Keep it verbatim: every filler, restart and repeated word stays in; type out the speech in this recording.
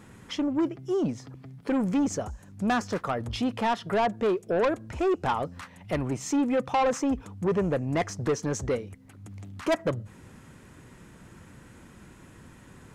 with ease through Visa, MasterCard, GCash, GrabPay, or PayPal and receive your policy within the next business day. Get the